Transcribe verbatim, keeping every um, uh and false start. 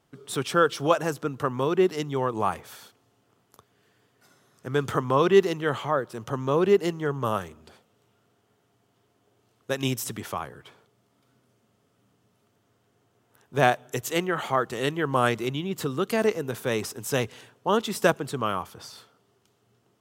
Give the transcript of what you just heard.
So church, what has been promoted in your life and been promoted in your heart and promoted in your mind that needs to be fired? That it's in your heart and in your mind, and you need to look at it in the face and say, why don't you step into my office?